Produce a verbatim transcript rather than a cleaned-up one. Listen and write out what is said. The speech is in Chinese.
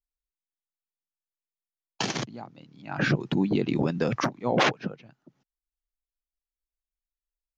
是亚美尼亚首都叶利温的主要火车站。